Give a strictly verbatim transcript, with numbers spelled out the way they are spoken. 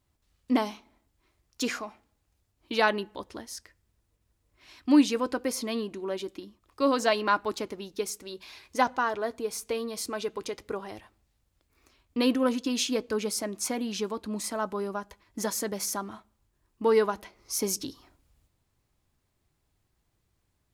Ne, ticho. Žádný potlesk. Můj životopis není důležitý. Koho zajímá počet vítězství? Za pár let je stejně smaže počet proher. Nejdůležitější je to, že jsem celý život musela bojovat za sebe sama. Bojovat se zdí.